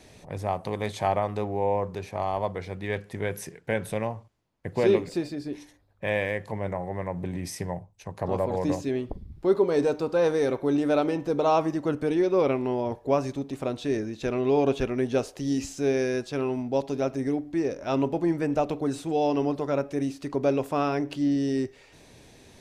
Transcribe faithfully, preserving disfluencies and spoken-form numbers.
Esatto, quella che c'ha Around the World, c'ha, vabbè, c'ha diversi pezzi, penso no? È quello Sì, che... sì, sì, sì. È come no, come no, bellissimo, c'è un No, capolavoro. fortissimi. Poi, come hai detto te, è vero, quelli veramente bravi di quel periodo erano quasi tutti francesi. C'erano loro, c'erano i Justice, c'erano un botto di altri gruppi. E hanno proprio inventato quel suono molto caratteristico, bello funky.